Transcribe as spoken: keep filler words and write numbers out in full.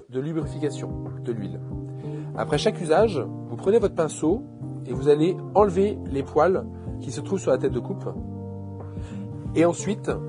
de lubrification de l'huile. Après chaque usage, vous prenez votre pinceau et vous allez enlever les poils qui se trouvent sur la tête de coupe. Et ensuite,